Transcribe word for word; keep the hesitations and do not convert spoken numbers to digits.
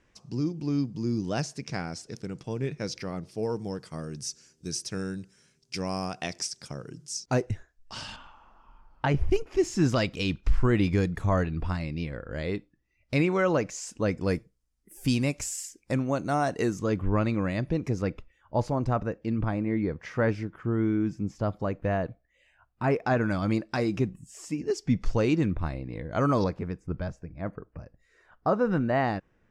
Blue, blue, blue, less to cast if an opponent has drawn four or more cards this turn. Draw X cards. I I think this is like a pretty good card in Pioneer, right? Anywhere like like like Phoenix and whatnot is like running rampant because like also on top of that in Pioneer you have Treasure Cruise and stuff like that. I, I don't know. I mean, I could see this be played in Pioneer. I don't know like if it's the best thing ever, but other than that,